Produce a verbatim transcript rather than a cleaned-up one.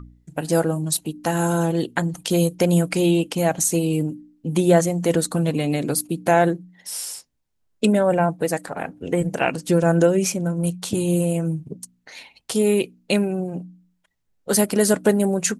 para llevarlo a un hospital, han que he tenido que quedarse días enteros con él en el hospital. Y mi abuela pues acaba de entrar llorando diciéndome que, que em, o sea, que le sorprendió mucho